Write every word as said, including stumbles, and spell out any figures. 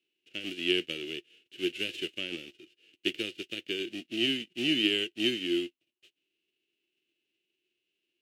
time of the year, by the way, to address your finances. Because it's like a new, new year, new you.